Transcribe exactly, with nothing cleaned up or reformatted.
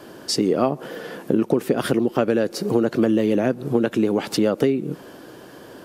سيئة. نقول في آخر المقابلات هناك من لا يلعب، هناك اللي هو احتياطي.